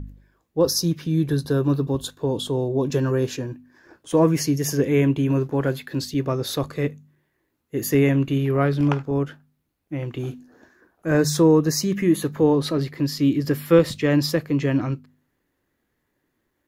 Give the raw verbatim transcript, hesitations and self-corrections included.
What C P U does the motherboard support, or what generation? So obviously this is an A M D motherboard, as you can see by the socket. It's A M D Ryzen motherboard, A M D. Uh, so the C P U it supports, as you can see, is the first gen, second gen, and